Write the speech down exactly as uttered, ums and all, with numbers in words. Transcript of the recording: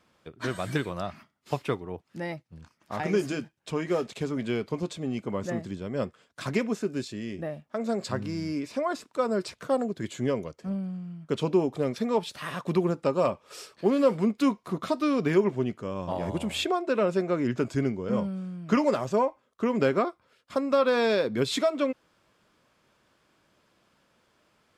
만들거나 법적으로. 네. 음. 아 근데 알겠습니다. 이제 저희가 계속 이제 돈터치미니까 말씀을 네. 드리자면 가계부 쓰듯이 네. 항상 자기 음. 생활 습관을 체크하는 거 되게 중요한 것 같아요. 음. 그러니까 저도 그냥 생각 없이 다 구독을 했다가 어느 날 문득 그 카드 내역을 보니까 어. 야 이거 좀 심한데라는 생각이 일단 드는 거예요. 음. 그러고 나서 그럼 내가 한 달에 몇 시간 정도